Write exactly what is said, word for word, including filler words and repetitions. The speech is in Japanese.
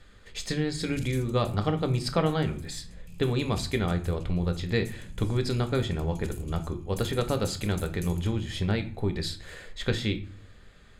失恋する理由がなかなか見つからないのです。でも今好きな相手は友達で、特別仲良しなわけでもなく、私がただ好きなだけの成就しない恋です。しかし